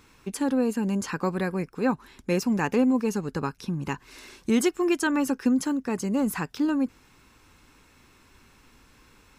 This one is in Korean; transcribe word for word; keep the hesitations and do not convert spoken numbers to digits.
일 차로에서는 작업을 하고 있고요. 매송 나들목에서부터 막힙니다. 일직분기점에서 금천까지는 사 킬로미터